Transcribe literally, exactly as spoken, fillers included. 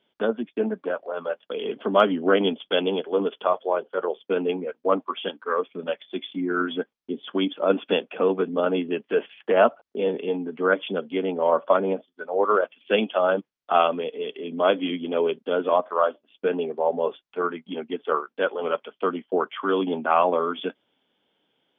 does extend the debt limit. From my view, reining in spending, it limits top-line federal spending at one percent growth for the next six years. It sweeps unspent COVID money. It's a step in, in the direction of getting our finances in order. At the same time, um, in, in my view, you know, it does authorize the spending of almost thirty, you know, gets our debt limit up to thirty-four trillion dollars.